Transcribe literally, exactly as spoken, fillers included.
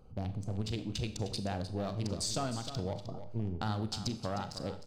bank and stuff, which he which he talks about as well. He's got so much to offer, mm. uh, which he did for us.